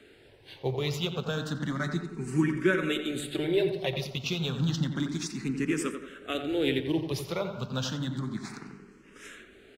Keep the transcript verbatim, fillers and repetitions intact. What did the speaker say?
ОБСЕ пытаются превратить в вульгарный инструмент обеспечения внешнеполитических интересов одной или группы стран в отношении других стран.